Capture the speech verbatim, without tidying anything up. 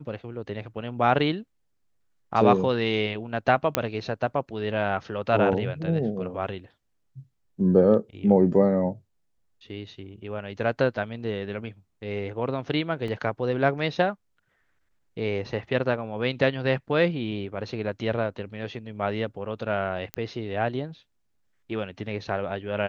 por ejemplo, tenías que poner un barril abajo Sí. de una tapa para que esa tapa pudiera flotar arriba, ¿entendés? Con los Oh, barriles. ve, Y muy bueno. sí, sí. Y bueno, y trata también de, de lo mismo. Eh, Gordon Freeman, que ya escapó de Black Mesa, eh, se despierta como veinte años después y parece que la Tierra terminó siendo invadida por otra especie de aliens. Y bueno, tiene que salva- ayudar